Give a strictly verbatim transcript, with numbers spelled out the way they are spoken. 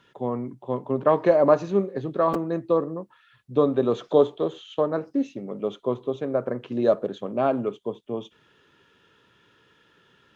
con, con, con un trabajo que además es un, es un trabajo en un entorno donde los costos son altísimos, los costos en la tranquilidad personal, los costos